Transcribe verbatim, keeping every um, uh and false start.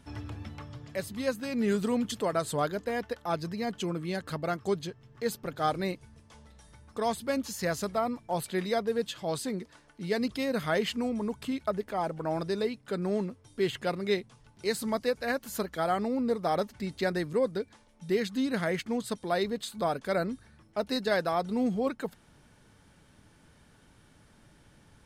S B S ਦੇ news room 'ਚ ਤੁਹਾਡਾ ਸਵਾਗਤ ਹੈ ਤੇ ਅੱਜ ਦੀਆਂ ਚੋਣਵੀਆਂ ਖਬਰਾਂ ਕੁਝ ਇਸ ਪ੍ਰਕਾਰ ਨੇ। ਕ੍ਰਾਸਬੈਂਚ ਸਿਆਸਤਦਾਨ ਆਸਟ੍ਰੇਲੀਆ ਦੇ ਵਿੱਚ ਹਾਊਸਿੰਗ ਯਾਨੀ ਕਿ ਰਿਹਾਇਸ਼ ਨੂੰ ਮਨੁੱਖੀ ਅਧਿਕਾਰ ਬਣਾਉਣ ਦੇ ਲਈ ਕਾਨੂੰਨ ਪੇਸ਼ ਕਰਨਗੇ। ਇਸ ਮਤੇ ਤਹਿਤ ਸਰਕਾਰਾਂ ਨੂੰ ਨਿਰਧਾਰਿਤ ਟੀਚਿਆਂ ਦੇ ਵਿਰੁੱਧ ਦੇਸ਼ ਦੀ ਰਿਹਾਇਸ਼ ਨੂੰ ਸਪਲਾਈ ਵਿੱਚ ਸੁਧਾਰ ਕਰਨ ਅਤੇ ਜਾਇਦਾਦ ਨੂੰ ਹੋਰ